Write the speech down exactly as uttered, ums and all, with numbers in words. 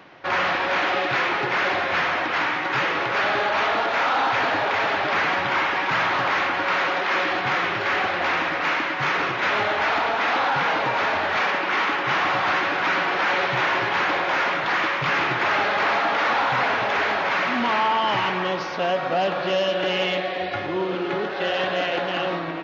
बजरे